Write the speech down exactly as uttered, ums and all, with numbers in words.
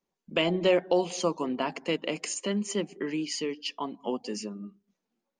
Bender also conducted extensive research on autism.